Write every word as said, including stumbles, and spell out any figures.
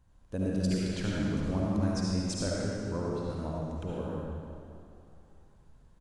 Then the district attorney, with one glance at the inspector, rose and locked the door.